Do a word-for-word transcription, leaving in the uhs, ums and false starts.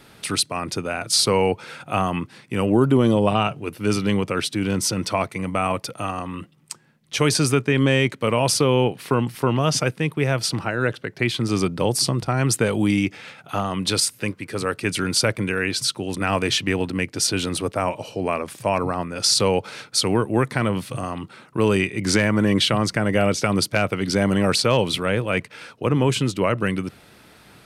respond to that. So, um, you know, we're doing a lot with visiting with our students and talking about um, choices that they make, but also from from us, I think we have some higher expectations as adults sometimes that we um, just think because our kids are in secondary schools now, they should be able to make decisions without a whole lot of thought around this. So so we're we're kind of um, really examining, Sean's kind of got us down this path of examining ourselves, right? Like, what emotions do I bring to the